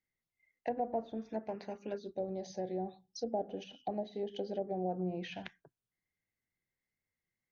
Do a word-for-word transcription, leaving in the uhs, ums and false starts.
Ewa, patrząc na pantofle, zupełnie serio: — Zobaczysz, one się jeszcze zrobią ładniejsze.